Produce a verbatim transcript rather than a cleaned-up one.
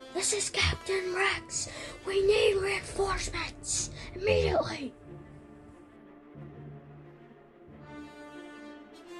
This is Captain Rex. We need reinforcements immediately.